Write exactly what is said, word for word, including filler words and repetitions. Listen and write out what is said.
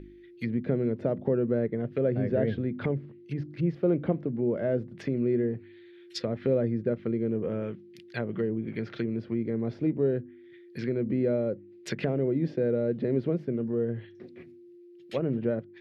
He's becoming a top quarterback, and I feel like he's actually comf- he's he's feeling comfortable as the team leader. So I feel like he's definitely going to uh, have a great week against Cleveland this week. And my sleeper is going to be, uh, to counter what you said, uh, Jameis Winston, number one in the draft.